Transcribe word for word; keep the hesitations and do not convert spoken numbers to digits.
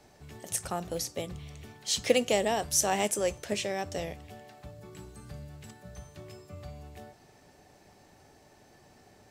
That's compost bin. She couldn't get up, so I had to like push her up there.